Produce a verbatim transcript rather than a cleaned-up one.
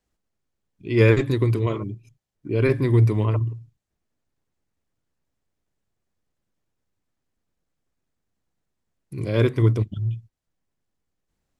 يا ريتني كنت مهندس. يا ريتني كنت مهندس. يا ريتني كنت مهندس.